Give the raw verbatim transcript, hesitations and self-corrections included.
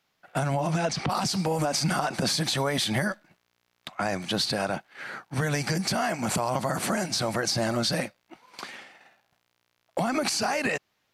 And while that's possible, that's not the situation here. I've just had a really good time with all of our friends over at San Jose. Well, I'm excited.